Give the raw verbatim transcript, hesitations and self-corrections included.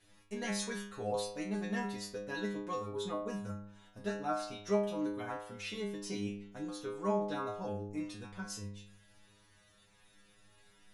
In their swift course they never noticed that their little brother was not with them, and at last he dropped on the ground from sheer fatigue and must have rolled down the hole into the passage.